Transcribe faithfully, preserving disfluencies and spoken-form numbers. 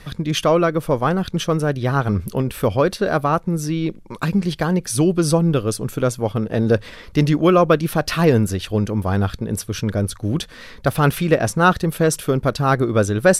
Die Staulage vor Weihnachten schon seit Jahren und für heute erwarten Sie eigentlich gar nichts so Besonderes und für das Wochenende, denn die Urlauber, die verteilen sich rund um Weihnachten inzwischen ganz gut. Da fahren viele erst nach dem Fest für ein paar Tage über Silvester